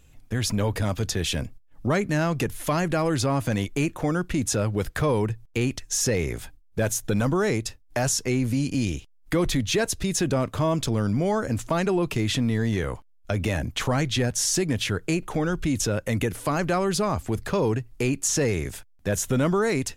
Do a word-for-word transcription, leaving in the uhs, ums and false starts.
There's no competition. Right now, get five dollars off any eight-corner pizza with code eight save. That's the number eight, S A V E. Go to jets pizza dot com to learn more and find a location near you. Again, try Jet's signature eight-corner pizza and get five dollars off with code eight save. That's the number eight,